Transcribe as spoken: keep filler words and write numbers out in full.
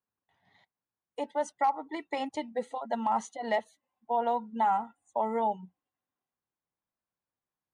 It was probably painted before the master left Bologna for Rome.